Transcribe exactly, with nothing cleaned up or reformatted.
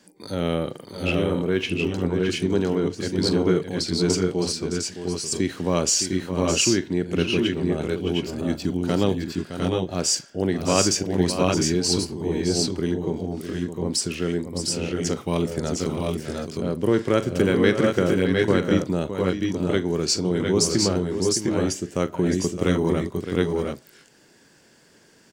Želim reći da ukratko reći imanje ove epizode osamdeset posto svih vas, svih vas uvijek nije pretplaćeno na YouTube kanal, kanal, a onih dvadeset posto jesu, koji jesu prilikom vam se želim zahvaliti na to. Broj pratitelja je metrika koja je bitna, koja je bitna pregovora sa novim gostima, isto tako i kod pregovora.